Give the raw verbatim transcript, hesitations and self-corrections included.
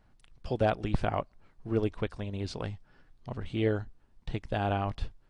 pull that leaf out really quickly and easily. Over here, take that out,